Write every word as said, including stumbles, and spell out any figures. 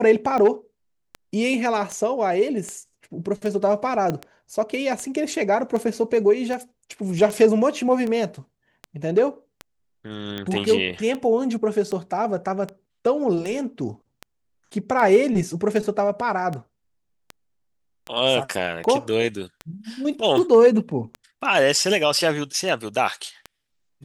para ele parou. E em relação a eles, tipo, o professor tava parado. Só que aí, assim que eles chegaram, o professor pegou e já, tipo, já fez um monte de movimento. Entendeu? Hum, Porque o entendi. tempo onde o professor tava, tava tão lento que pra eles o professor tava parado. Olha, cara, que Sacou? doido. Bom, Muito doido, pô. parece ser legal. Você já viu, você já viu Dark?